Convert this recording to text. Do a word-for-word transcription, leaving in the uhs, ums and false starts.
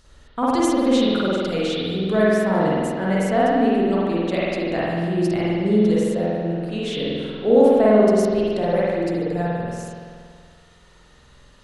After sufficient cogitation, he broke silence, and it certainly could not be objected that he used any needless circumlocution, or failed to speak directly to the purpose.